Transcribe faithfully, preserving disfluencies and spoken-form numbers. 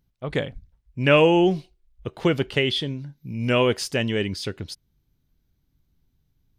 Okay. No equivocation, no extenuating circumstance.